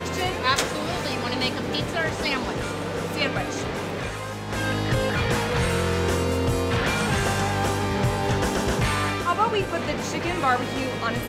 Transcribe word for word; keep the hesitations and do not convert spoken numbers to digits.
Absolutely. You want to make a pizza or a sandwich? Sandwich. How about we put the chicken barbecue on a